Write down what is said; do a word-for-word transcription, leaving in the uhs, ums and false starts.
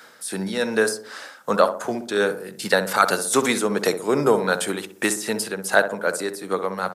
Funktionierendes und auch Punkte, die dein Vater sowieso mit der Gründung natürlich bis hin zu dem Zeitpunkt, als ihr jetzt übernommen habt,